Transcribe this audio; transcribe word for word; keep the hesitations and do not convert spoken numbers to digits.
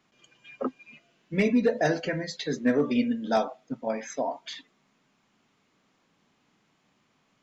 Maybe the alchemist has never been in love, the boy thought.